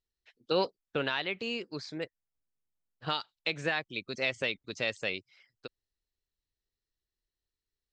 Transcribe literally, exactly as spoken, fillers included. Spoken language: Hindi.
तो टोनालिटी उसमें, हाँ एग्जैक्टली exactly, कुछ ऐसा ही कुछ ऐसा ही।